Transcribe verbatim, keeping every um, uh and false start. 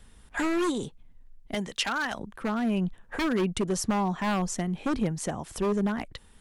"Hurry!" And the child, crying, hurried to the small house and hid himself through the night.